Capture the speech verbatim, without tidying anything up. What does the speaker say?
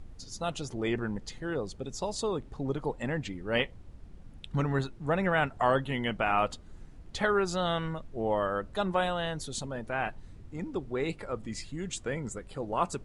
So it's not just labor and materials, but it's also like political energy, right? When we're running around arguing about terrorism or gun violence or something like that, in the wake of these huge things that kill lots of